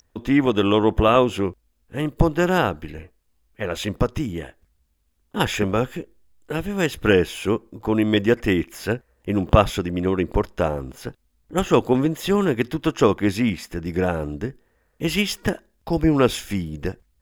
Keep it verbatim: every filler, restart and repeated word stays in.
Il motivo del loro plauso è imponderabile, è la simpatia. Aschenbach aveva espresso con immediatezza, in un passo di minore importanza, la sua convinzione che tutto ciò che esiste di grande esista come una sfida